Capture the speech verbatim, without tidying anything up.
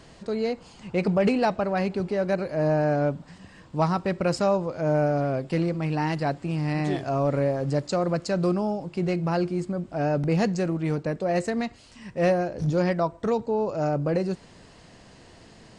तो ये एक बड़ी लापरवाही, क्योंकि अगर आ, वहाँ पे प्रसव आ, के लिए महिलाएं जाती हैं और जच्चा और बच्चा दोनों की देखभाल की इसमें आ, बेहद जरूरी होता है। तो ऐसे में आ, जो है डॉक्टरों को आ, बड़े जो